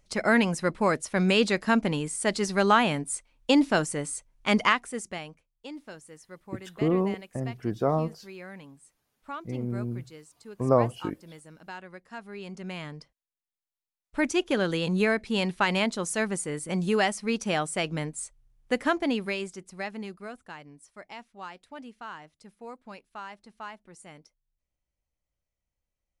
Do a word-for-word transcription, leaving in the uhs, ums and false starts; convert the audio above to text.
to earnings reports from major companies such as Reliance, Infosys, and Axis Bank. Infosys reported better than expected Q three earnings, prompting brokerages to express optimism about a recovery in demand, particularly in European financial services and U S retail segments. The company raised its revenue growth guidance for F Y twenty-five to four point five to five percent,